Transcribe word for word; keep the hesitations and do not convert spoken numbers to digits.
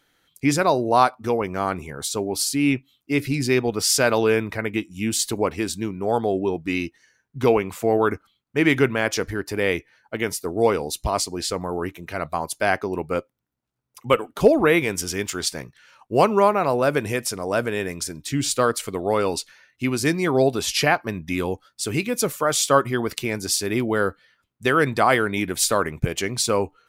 he's had a lot going on here. So we'll see if he's able to settle in, kind of get used to what his new normal will be going forward. Maybe a good matchup here today against the Royals, possibly somewhere where he can kind of bounce back a little bit. But Cole Ragans is interesting. One run on eleven hits in eleven innings and two starts for the Royals. He was in the Aroldis Chapman deal, so he gets a fresh start here with Kansas City, where they're in dire need of starting pitching. So